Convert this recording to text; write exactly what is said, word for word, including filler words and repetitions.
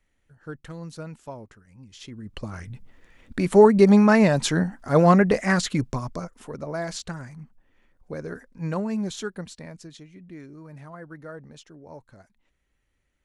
her tones unfaltering as she replied, "Before giving my answer, I wanted to ask you, Papa, for the last time, whether, knowing the circumstances as you do and how I regard Mister Walcott,